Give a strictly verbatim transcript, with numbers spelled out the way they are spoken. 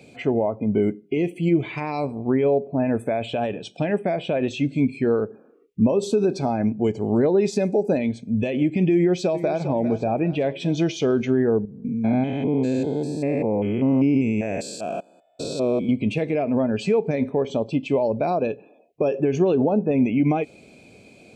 your walking boot if you have real plantar fasciitis. Plantar fasciitis you can cure most of the time with really simple things that you can do yourself do at yourself home without injections or surgery or... So you can check it out in the Runner's Heel Pain course, and I'll teach you all about it. But there's really one thing that you might